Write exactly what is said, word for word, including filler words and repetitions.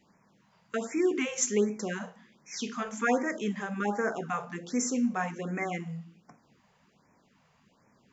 A few days later, she confided in her mother about the kissing by the man.